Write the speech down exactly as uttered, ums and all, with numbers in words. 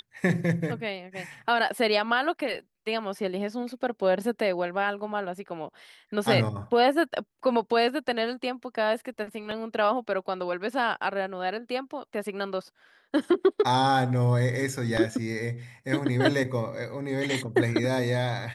Okay, okay. Ahora, sería malo que, digamos, si eliges un superpoder se te devuelva algo malo, así como, no Ah, sé, no. puedes, det- como puedes detener el tiempo cada vez que te asignan un trabajo, pero cuando vuelves a, a reanudar el tiempo, te asignan dos. Ah, no, e- eso ya sí, eh, es un nivel de, co- eh, un nivel de complejidad ya.